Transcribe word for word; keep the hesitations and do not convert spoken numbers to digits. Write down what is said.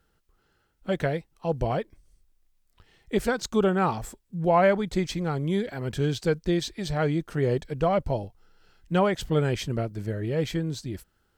Okay, I'll bite. If that's good enough, why are we teaching our new amateurs that this is how you create a dipole? No explanation about the variations, the